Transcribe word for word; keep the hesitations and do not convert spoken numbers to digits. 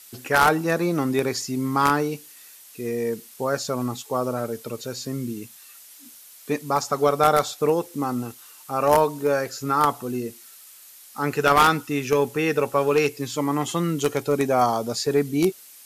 il Cagliari non diresti mai che può essere una squadra retrocessa in B. Basta guardare a Strootman, a Rog ex Napoli, anche davanti João Pedro, Pavoletti, insomma non sono giocatori da, da Serie B,